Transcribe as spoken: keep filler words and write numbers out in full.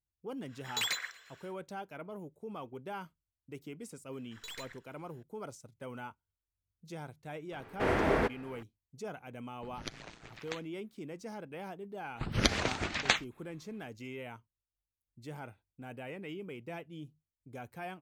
wannan jiha akwai wata ƙaramar hukuma guda da ke bisa tsauni, wato ƙaramar hukumar Sardauna. Jihar ta yi iyaka da jihar Benue, jihar Adamawa. Akwai wani yanki na jihar da ya haɗu da da ke kudancin Najeriya. Jihar na da yanayi mai daɗi ga kayan